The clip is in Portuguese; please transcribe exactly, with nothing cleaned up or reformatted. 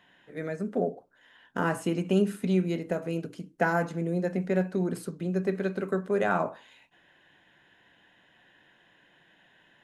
Ver mais um pouco. Ah, se ele tem frio e ele tá vendo que tá diminuindo a temperatura, subindo a temperatura corporal,